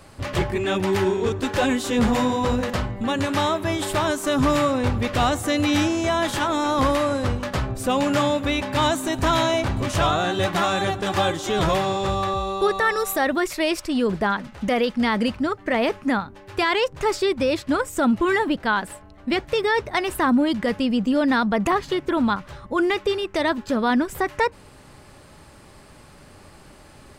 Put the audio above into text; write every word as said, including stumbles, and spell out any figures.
एक नवो उत्कर्ष होय, मनमा विश्वास होय, विकासनी आशा होय, सौनो विकास थाय, खुशाल भारत वर्ष हो। પોતાનું સર્વશ્રેષ્ઠ યોગદાન, દરેક નાગરિકનો પ્રયત્ન, ત્યારે જ થશે દેશનો સંપૂર્ણ વિકાસ। વ્યક્તિગત અને સામૂહિક ગતિવિધિઓના બધા ક્ષેત્રોમાં ઉન્નતિની તરફ જવાનો સતત